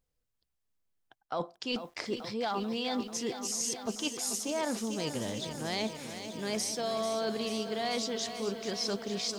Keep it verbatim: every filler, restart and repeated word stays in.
ao que é que realmente, para que é que serve uma igreja, não é? Não é só abrir igrejas porque eu sou cristã